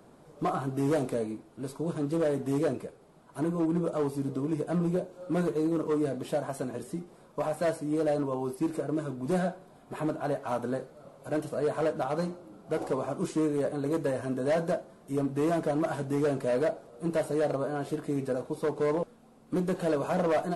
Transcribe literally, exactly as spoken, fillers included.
ma aha deegaankaagi la isku hanjabayo deegaanka anigoo waliba wasiir dawlihi amniga magaceeduna oo yahay Bashaar Xasan Xirsi waxa saas yeelayeen waa wasiirka arrimaha gudaha Maxamed Cali Caadle arintaas ayaa xalay dhacday dadka waxaan u sheegayaa in laga dayo handadaada iyo deegaankan ma aha deegaankaaga intaas ayaa rabaa inaan shirkeyga jara ku soo koobo midda kale waxaan rabaa in